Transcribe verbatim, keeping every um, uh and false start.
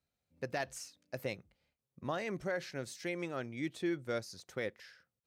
But that's a thing. My impression of streaming on YouTube versus Twitch